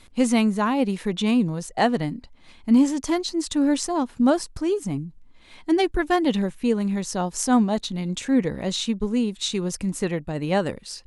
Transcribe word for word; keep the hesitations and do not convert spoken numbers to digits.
His anxiety for Jane was evident, and his attentions to herself most pleasing, and they prevented her feeling herself so much an intruder as she believed she was considered by the others.